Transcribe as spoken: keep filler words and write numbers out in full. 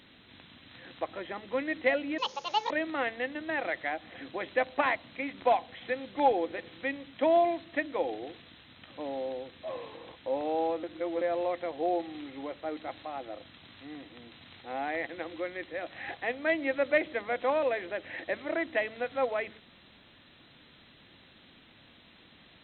Because I'm going to tell you every man in America was to pack his box and go that's been told to go. Oh, oh, there were a lot of homes without a father. Mm-hmm. Aye, and I'm going to tell. And mind you, the best of it all is that every time that the wife